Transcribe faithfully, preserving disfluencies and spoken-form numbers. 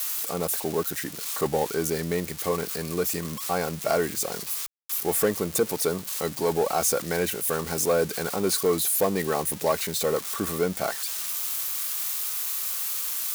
unethical worker treatment. Cobalt is a main component in lithium-ion battery design. Well, Franklin Templeton, a global asset management firm, has led an undisclosed funding round for blockchain startup Proof of Impact.